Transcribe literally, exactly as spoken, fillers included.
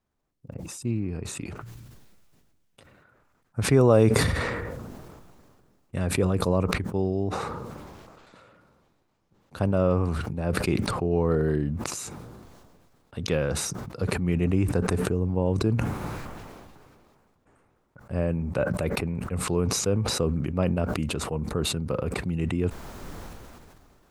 I see, I see. I feel like, yeah, I feel like a lot of people kind of navigate towards, I guess, a community that they feel involved in. And that, that can influence them. So it might not be just one person, but a community of